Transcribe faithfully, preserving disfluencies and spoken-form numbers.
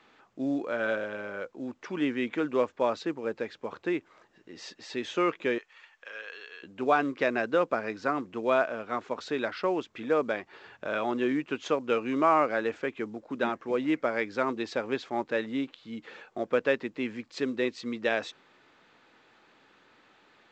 où, euh, où tous les véhicules doivent passer pour être exportés. C'est sûr que euh, Douane Canada, par exemple, doit euh, renforcer la chose. Puis là, ben, euh, on a eu toutes sortes de rumeurs à l'effet que beaucoup d'employés, par exemple, des services frontaliers qui ont peut-être été victimes d'intimidation.